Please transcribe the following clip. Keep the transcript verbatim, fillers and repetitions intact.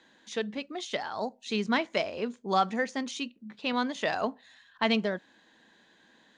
should pick Michelle. She's my fave. Loved her since she came on the show. I think they're